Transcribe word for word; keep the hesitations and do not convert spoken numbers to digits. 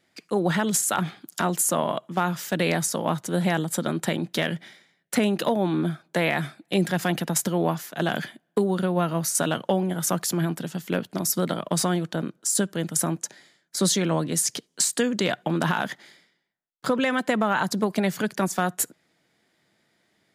ohälsa. Alltså varför det är så att vi hela tiden tänker, tänk om det inträffar en katastrof eller oroar oss eller ångrar saker som har hänt i det förflutna och så vidare. Och så har han gjort en superintressant sociologisk studie om det här. Problemet är bara att boken är fruktansvärt